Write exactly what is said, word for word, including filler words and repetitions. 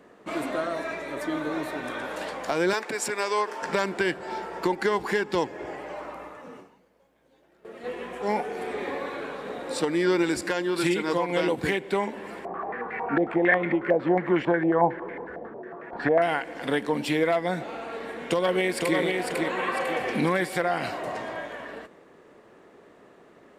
Está haciendo uso. Adelante, senador Dante. ¿Con qué objeto? Oh. Sonido en el escaño del sí, senador con Dante. El objeto de que la indicación que usted dio sea reconsiderada, toda vez, toda que, vez que nuestra